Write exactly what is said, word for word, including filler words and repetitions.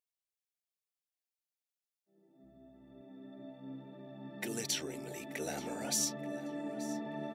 Glitteringly glamorous.